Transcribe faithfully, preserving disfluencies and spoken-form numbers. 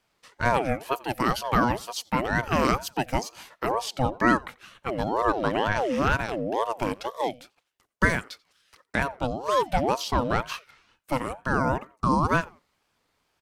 And fifty thousand dollars is spent in hands because I was still broke, and the little money I had I wanted that to eat. But I believed in this so much that I borrowed all that